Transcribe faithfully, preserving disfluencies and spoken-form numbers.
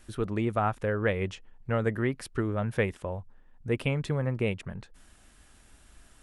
would leave off their rage, nor the Greeks prove unfaithful. They came to an engagement.